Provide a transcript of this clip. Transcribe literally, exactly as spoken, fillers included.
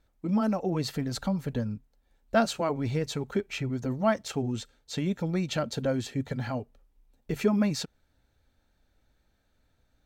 we might not always feel as confident. That's why we're here to equip you with the right tools so you can reach out to those who can help. If your mates